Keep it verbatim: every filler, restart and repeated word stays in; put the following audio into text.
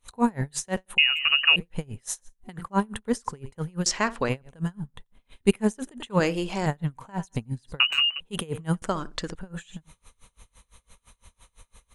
Squire set forth at a pace, and climbed briskly till he was halfway up the mount. Because of the joy he had in clasping his bird, he gave no thought to the potion.